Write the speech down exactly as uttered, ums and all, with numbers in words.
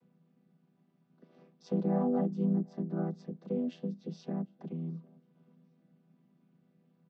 Сериал одиннадцать двадцать три шестьдесят три.